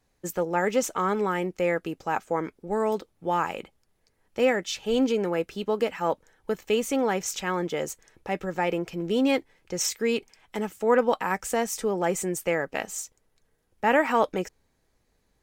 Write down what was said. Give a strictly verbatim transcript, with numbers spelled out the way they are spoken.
is the largest online therapy platform worldwide. They are changing the way people get help with facing life's challenges by providing convenient, discreet, and affordable access to a licensed therapist. BetterHelp makes